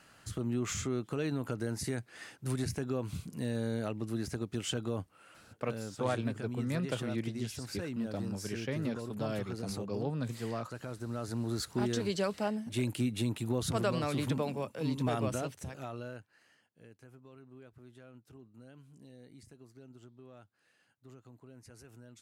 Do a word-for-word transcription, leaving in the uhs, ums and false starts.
Już kolejną kadencję dwudziestego albo dwudziestego pierwszego в процессуальных документах, в юридических, ну, там, в решениях суда или там, в уголовnych делах. A czy widział pan dzięki, dzięki głosom podobną liczbą, liczbę mandat, głosów? Tak. Ale te wybory były, jak powiedziałem, trudne i z tego względu, że była duża konkurencja zewnętrzna.